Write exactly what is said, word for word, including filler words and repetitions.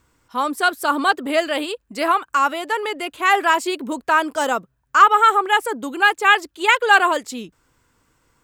हमसभ सहमत भेल रही जे हम आवेदनमे देखायल राशिक भुगतान करब। आब अहाँ हमरासँ दूगुना चार्ज किएक लऽ रहल छी?